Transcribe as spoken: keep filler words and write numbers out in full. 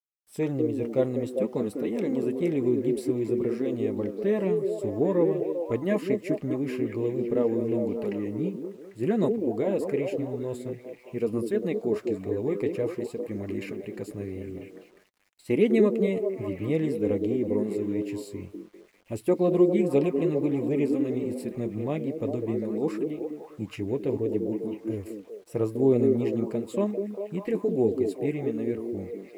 Цельными зеркальными стеклами стояли незатейливые гипсовые изображения Вольтера, Суворова, поднявший чуть не выше головы правую ногу Тольяни, зеленого попугая с коричневым носом и разноцветной кошки с головой, качавшейся при малейшем прикосновении. В среднем окне виднелись дорогие бронзовые часы, а стекла других залеплены были вырезанными из цветной бумаги подобиями лошади и чего-то вроде буквы «Ф» с раздвоенным нижним концом и треуголкой с перьями наверху.